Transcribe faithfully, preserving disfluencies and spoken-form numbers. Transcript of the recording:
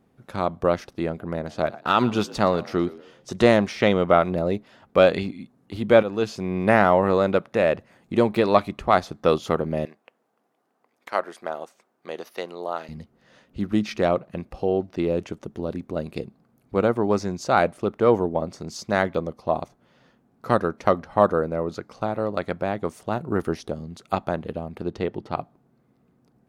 Cobb brushed the younger man aside. I'm just telling the truth. It's a damn shame about Nellie, but he, he better listen now or he'll end up dead. You don't get lucky twice with those sort of men. Carter's mouth made a thin line. He reached out and pulled the edge of the bloody blanket. Whatever was inside flipped over once and snagged on the cloth. Carter tugged harder, and there was a clatter like a bag of flat river stones upended onto the tabletop.